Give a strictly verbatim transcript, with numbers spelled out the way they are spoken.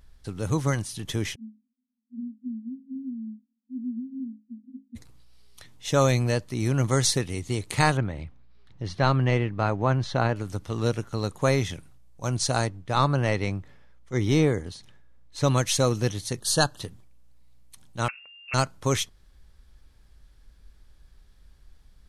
of the Hoover Institution, showing that the university, the academy, is dominated by one side of the political equation, one side dominating for years, so much so that it's accepted, not, not pushed